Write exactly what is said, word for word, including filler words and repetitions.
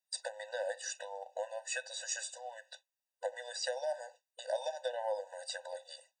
вспоминать, что он вообще-то существует по милости Аллаха, и Аллах даровал ему эти благие.